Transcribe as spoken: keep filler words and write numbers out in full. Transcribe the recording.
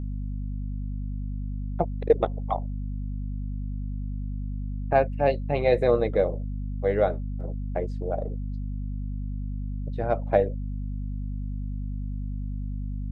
它这个蛮好，它它它应该是用那个微软拍出来的，而且它拍